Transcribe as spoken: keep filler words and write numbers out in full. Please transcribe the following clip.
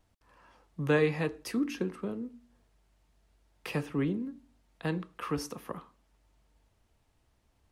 They had two children, Catherine and Christopher.